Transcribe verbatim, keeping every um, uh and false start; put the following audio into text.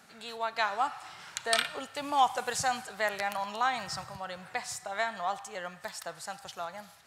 Giwagawa. Den ultimata presentväljaren online som kommer vara din bästa vän och alltid ger de bästa presentförslagen.